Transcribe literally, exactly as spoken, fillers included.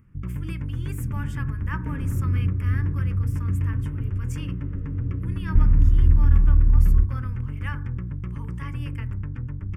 आफूले बीस वर्षभन्दा बढी समय काम गरेको संस्था छोडेपछि उनी अब के गरौँ र कसो गरौँ भएर भौतारिएका